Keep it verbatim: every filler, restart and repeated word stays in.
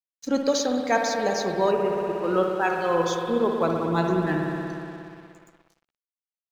Frutos son cápsulas ovoides de color pardo oscuro cuando maduran.